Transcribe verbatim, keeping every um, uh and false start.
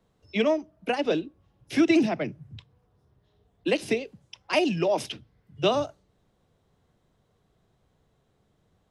you know, travel, few things happened. Let's say I lost the